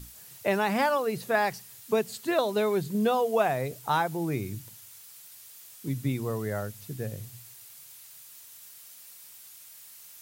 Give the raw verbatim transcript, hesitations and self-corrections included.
And I had all these facts, but still there was no way I believed we'd be where we are today.